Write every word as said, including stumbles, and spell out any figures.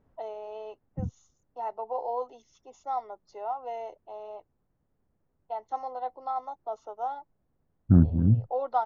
Ee, kız yani baba oğul ilişkisini anlatıyor ve e, yani tam olarak bunu anlatmasa da Hı e, hı. oradan